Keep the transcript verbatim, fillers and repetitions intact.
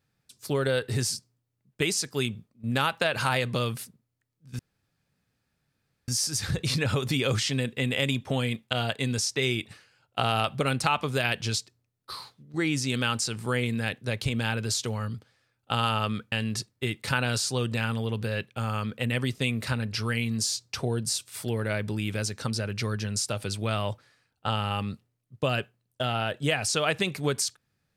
Florida is basically not that high above the, this is, you know, the ocean at, in any point uh, in the state. Uh, but on top of that, just crazy amounts of rain that that came out of the storm. Um, and it kind of slowed down a little bit. Um, and everything kind of drains towards Florida, I believe, as it comes out of Georgia and stuff as well. Um, but uh, yeah, so I think what's